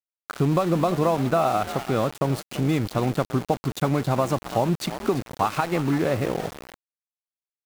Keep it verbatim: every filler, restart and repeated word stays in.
금방금방 돌아옵니다 하셨고요. 정숙희님, 자동차 불법 부착물 잡아서 범칙금 과하게 물려야 해요.